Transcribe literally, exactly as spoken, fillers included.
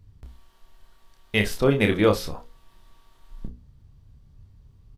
Estoy nervioso.